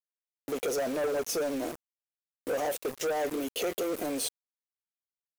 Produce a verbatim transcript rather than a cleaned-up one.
because I know what's in there. You'll have to drag me kicking and